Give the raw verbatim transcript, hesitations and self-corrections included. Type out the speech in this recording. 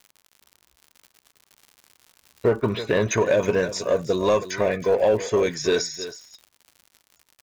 Circumstantial evidence of the love triangle also exists.